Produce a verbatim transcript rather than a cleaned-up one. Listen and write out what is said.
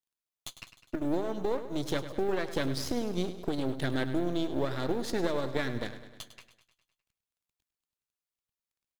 Luombo ni chakula cha msingi kwenye utamaduni wa harusi za Waganda.